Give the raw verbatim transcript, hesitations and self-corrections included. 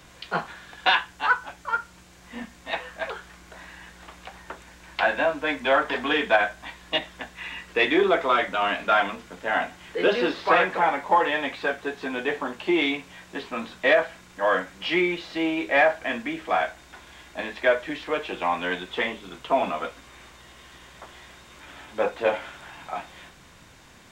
I don't think Dorothy believed that. They do look like diamonds, but they aren't. They this is the same kind of accordion, except it's in a different key. This one's F, or G, C, F, and B flat. And it's got two switches on there that changes the tone of it. But uh,